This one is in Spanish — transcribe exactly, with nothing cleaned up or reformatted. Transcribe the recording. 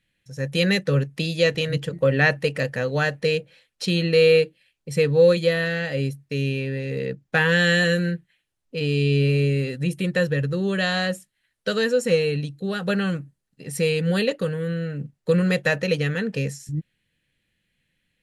O sea, tiene tortilla, tiene chocolate, cacahuate, chile, cebolla, este, pan, eh, distintas verduras. Todo eso se licúa, bueno, se muele con un, con un metate, le llaman, que es